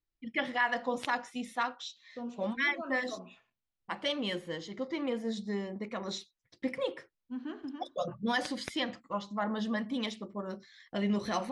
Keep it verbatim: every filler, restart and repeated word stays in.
ir carregada com sacos e sacos, somos com mantas. Ah, tem mesas, aquilo tem mesas de, daquelas de piquenique. Uhum, uhum. Não é suficiente, gosto de levar umas mantinhas para pôr ali no relvado,